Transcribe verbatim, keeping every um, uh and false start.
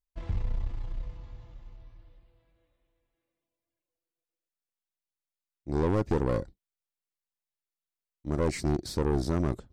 Глава первая. Мрачный сырой замок